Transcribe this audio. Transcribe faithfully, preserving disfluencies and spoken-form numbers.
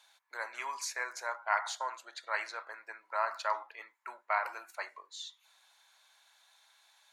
Granule cells have axons which rise up and then branch out in two parallel fibers.